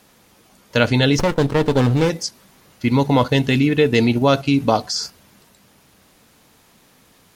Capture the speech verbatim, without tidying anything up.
Tras finalizar contrato con los Nets, firmó como agente libre de Milwaukee Bucks.